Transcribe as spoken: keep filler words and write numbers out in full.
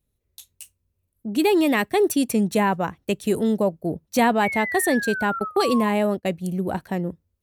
Gidan yana kan titin Jaba da ke Ungwaggo. Jaba ta kasance ta fi ko'ina yawan ƙabilu a Kano.